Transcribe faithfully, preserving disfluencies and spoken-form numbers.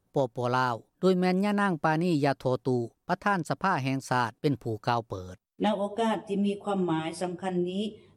ปปลาวโดยแม่นย่านางปานียาโทตูประธานสภาแห่งชาติเป็นผู้กล่าวเปิดณโอกาสที่มีความหมายสำคัญนี้